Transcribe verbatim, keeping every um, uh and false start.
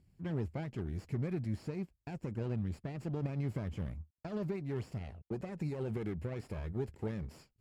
with factories committed to safe, ethical, and responsible manufacturing. Elevate your style without the elevated price tag with Quince.